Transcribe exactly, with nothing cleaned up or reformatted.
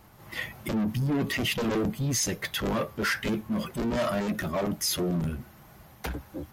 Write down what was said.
Im Biotechnologiesektor besteht noch immer eine Grauzone.